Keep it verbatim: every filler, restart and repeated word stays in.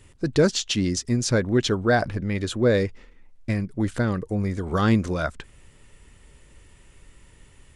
the Dutch cheese inside which a rat had made his way, and we found only the rind left.